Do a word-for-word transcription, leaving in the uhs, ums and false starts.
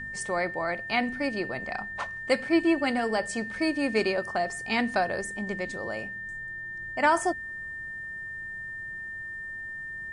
storyboard, and preview window. The preview window lets you preview video clips and photos individually. It also